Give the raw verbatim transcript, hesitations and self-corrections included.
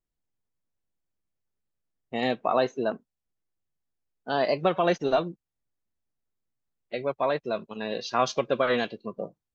হ্যাঁ, পালাইছিলাম। আহ, একবার পালাইছিলাম। একবার পালাইছিলাম, মানে সাহস করতে পারি না ঠিক মতো।